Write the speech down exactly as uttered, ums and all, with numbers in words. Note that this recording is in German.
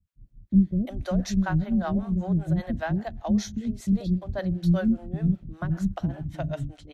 Im deutschsprachigen Raum wurden seine Werke ausschließlich unter dem Pseudonym Max Brand veröffentlicht.